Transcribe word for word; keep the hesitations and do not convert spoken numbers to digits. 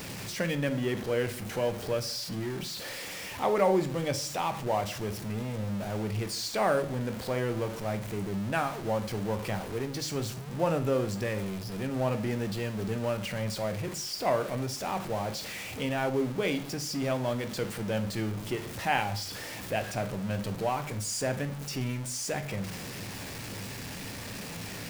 I was training N B A players for twelve plus years. I would always bring a stopwatch with me, and I would hit start when the player looked like they did not want to work out. It just was one of those days. They didn't want to be in the gym, they didn't want to train, so I'd hit start on the stopwatch, and I would wait to see how long it took for them to get past that type of mental block in seventeen seconds.